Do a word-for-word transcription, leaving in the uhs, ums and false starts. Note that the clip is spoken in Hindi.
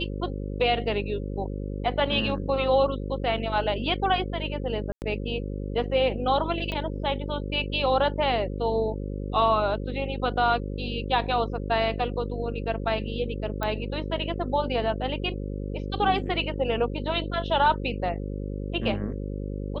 लड़की खुद बेयर करेगी उसको, ऐसा नहीं है कि वो हम्म। कोई और उसको सहने वाला है। ये थोड़ा इस तरीके से ले सकते हैं कि जैसे नॉर्मली क्या है ना, सोसाइटी सोचती है कि औरत है तो आ, तुझे नहीं पता कि क्या क्या हो सकता है, कल को तू वो नहीं कर पाएगी, ये नहीं कर पाएगी, तो इस तरीके से बोल दिया जाता है। लेकिन इसको थोड़ा इस हम्म। तरीके से ले लो कि जो इंसान शराब पीता है, ठीक है, हम्म।